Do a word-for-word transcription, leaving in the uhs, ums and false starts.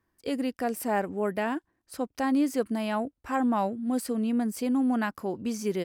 एग्रिकालसार वर्डआ सप्तानि जोबनायाव फार्मआव मोसौनि मोनसे नमुनाखौ बिजिरो।